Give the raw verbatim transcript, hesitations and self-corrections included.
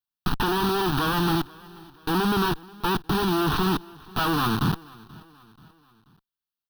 colonial government eliminate April Taiwan.